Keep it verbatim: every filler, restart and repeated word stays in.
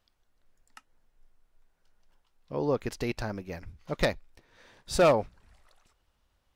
Oh look, it's daytime again. Okay, so